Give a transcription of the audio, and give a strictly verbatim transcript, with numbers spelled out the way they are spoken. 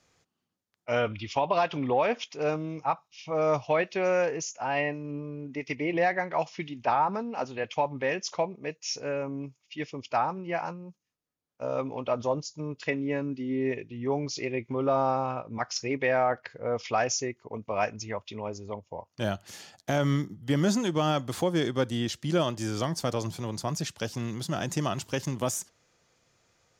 Ähm, die Vorbereitung läuft. Ähm, ab äh, heute ist ein D T B-Lehrgang auch für die Damen. Also der Torben Belz kommt mit ähm, vier, fünf Damen hier an. Ähm, und ansonsten trainieren die, die Jungs, Erik Müller, Max Rehberg, äh, fleißig und bereiten sich auf die neue Saison vor. Ja, ähm, wir müssen über, bevor wir über die Spieler und die Saison zwanzig fünfundzwanzig sprechen, müssen wir ein Thema ansprechen, was